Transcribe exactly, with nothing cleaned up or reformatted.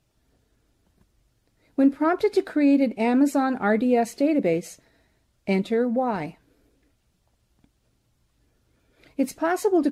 When prompted to create an Amazon R D S database, enter why. It's possible to